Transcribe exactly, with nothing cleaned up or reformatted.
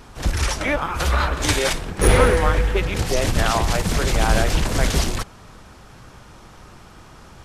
You, I'm gonna do this. Never mind, kid, you dead now. I swear to God, I, I can